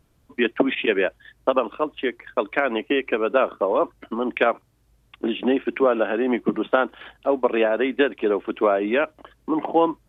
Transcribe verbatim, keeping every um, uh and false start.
بێتوشیە بێ طبعا خەڵکێک خەڵکانێکەیە کە بەداخەوە من کە لجنەی فتووا لە هەرێمی کوردستان ئەو بڕیارەی دەرکرە و فتواییە من خۆم